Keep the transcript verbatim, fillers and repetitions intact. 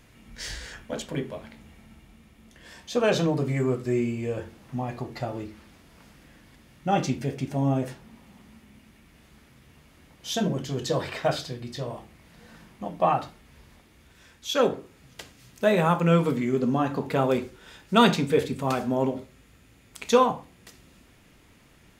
Let's put it back. So there's another view of the uh, Michael Kelly nineteen fifty-five, similar to a Telecaster guitar. Not bad. So there you have an overview of the Michael Kelly nineteen fifty-five model guitar.